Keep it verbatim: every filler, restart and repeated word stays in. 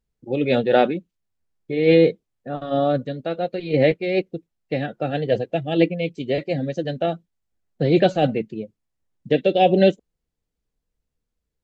भूल गया हूँ जरा अभी कि अ, जनता का तो ये है कि कुछ कहा कहा नहीं जा सकता। हाँ लेकिन एक चीज है कि हमेशा जनता सही का साथ देती है। जब तक आपने